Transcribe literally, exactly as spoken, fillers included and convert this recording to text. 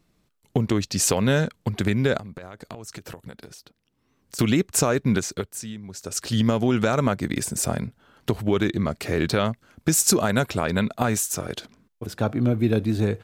und durch die Sonne und Winde am Berg ausgetrocknet ist. Zu Lebzeiten des Ötzi muss das Klima wohl wärmer gewesen sein, doch wurde immer kälter bis zu einer kleinen Eiszeit. Es gab immer wieder diese